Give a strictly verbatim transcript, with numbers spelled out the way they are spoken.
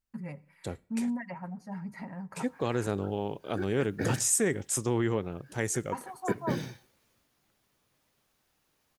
で、じゃあ、みんなで話し合うみたいな、なんか。結構あれです、あの、あの、いわゆるガチ勢が集うような体制だった。あ、そうそうそう。